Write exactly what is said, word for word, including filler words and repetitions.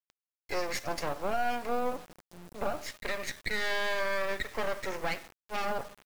os contrabando. Bom, esperemos que, que corra tudo bem. Não,